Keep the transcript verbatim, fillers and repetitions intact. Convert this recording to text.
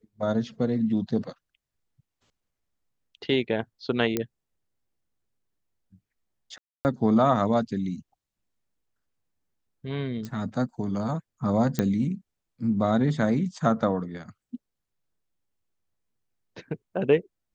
बारिश पर एक जूते पर। ठीक है, सुनाइए। छाता खोला हवा चली। हम्म। छाता खोला हवा चली, बारिश आई छाता उड़ गया। अरे,